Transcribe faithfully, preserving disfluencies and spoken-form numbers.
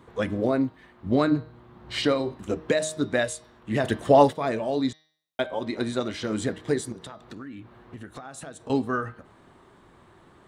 like one, one show, the best of the best. You have to qualify at all these, at all the, these other shows. You have to place in the top three. If your class has over